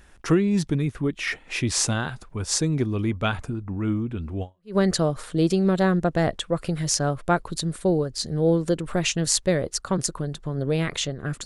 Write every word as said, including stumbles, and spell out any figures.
Trees beneath which she sat were singularly battered, rude and wan. He went off, leading Madame Babette rocking herself backwards and forwards in all the depression of spirits consequent upon the reaction after